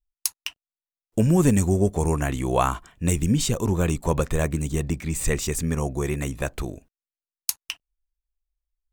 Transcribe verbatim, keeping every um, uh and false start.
Umuthi ni gugukorwo na riũa na ithimi cia ũrugarĩ kwambatĩra nginyagia degree Celsius mĩrongo ĩrĩ na ithatũ.